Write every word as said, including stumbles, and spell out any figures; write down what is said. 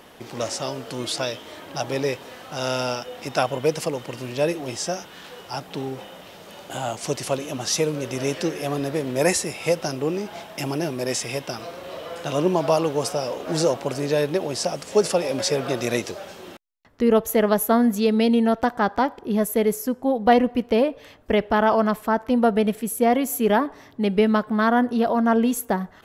População tu sai na bele ita aproveita fala oportunidade oisa atu foti fali ema serunya direito ema nebe merece hetan doni ema nebe merece hetan dalam rumah balu gosta usa oportunidade ne oisa atu foti fali ema serunya direito. Tuir observação de emeni nota katak iha seri suku bairupite prepara ona fatim ba beneficiário sira nebe maknaran ia ona lista